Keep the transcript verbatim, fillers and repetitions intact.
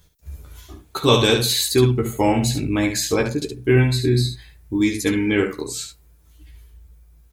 Claudette still performs and makes selected appearances with The Miracles.